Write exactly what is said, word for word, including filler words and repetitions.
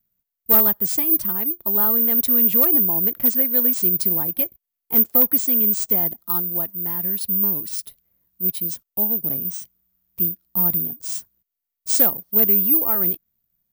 while at the same time allowing them to enjoy the moment because they really seem to like it, and focusing instead on what matters most, which is always the audience. So, whether you are an